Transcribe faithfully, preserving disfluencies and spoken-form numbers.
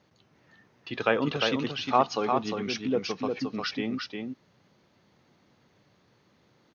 Die drei die unterschiedlichen drei Fahrzeuge, Fahrzeuge, die dem Spieler zur Verfügung stehen, stehen